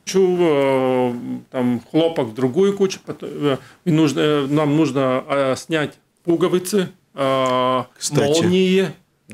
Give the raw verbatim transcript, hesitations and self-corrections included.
там, хлопок в другую кучу. Нужно, нам нужно снять пуговицы, Кстати, молнии.